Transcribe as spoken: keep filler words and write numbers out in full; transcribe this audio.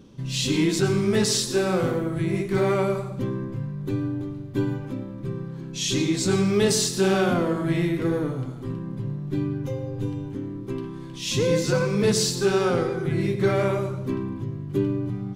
She's a mystery girl. She's a mystery girl. She's a mystery girl.